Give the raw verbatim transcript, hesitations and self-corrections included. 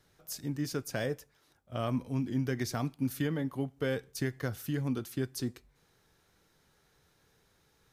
in dieser Zeit ähm, und in der gesamten Firmengruppe circa vierhundertvierzig